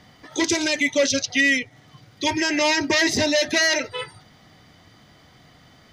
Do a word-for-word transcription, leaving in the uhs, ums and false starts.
कुचलने की कोशिश की। तुमने नौ मई से लेकर